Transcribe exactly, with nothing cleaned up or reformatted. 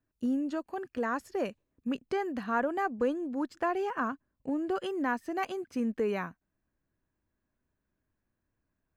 ᱤᱧ ᱡᱚᱠᱷᱚᱱ ᱠᱞᱟᱥ ᱨᱮ ᱢᱤᱫᱴᱟᱝ ᱫᱷᱟᱨᱚᱱᱟ ᱵᱟᱹᱧ ᱵᱩᱡᱷ ᱫᱟᱲᱮᱭᱟᱜᱼᱟ ᱩᱱᱫᱚ ᱤᱧ ᱱᱟᱥᱮᱱᱟᱜ ᱤᱧ ᱪᱤᱱᱛᱟᱹᱭᱟ ᱾